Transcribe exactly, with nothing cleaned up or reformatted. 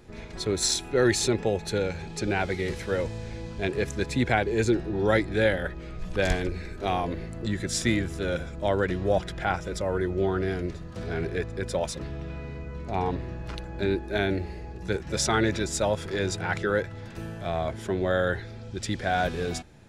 So it's very simple to, to navigate through. And if the T-pad isn't right there, then um, you could see the already walked path. It's already worn in, and it, it's awesome. Um, and and the, the signage itself is accurate uh, from where the T-pad is.